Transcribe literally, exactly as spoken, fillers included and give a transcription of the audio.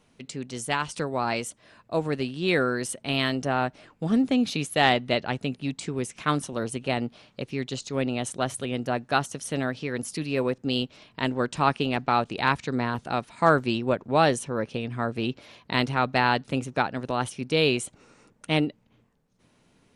to disaster-wise over the years. And uh, one thing she said that I think you two as counselors, again, if you're just joining us, Leslie and Doug Gustafson are here in studio with me, and we're talking about the aftermath of Harvey, what was Hurricane Harvey, and how bad things have gotten over the last few days. And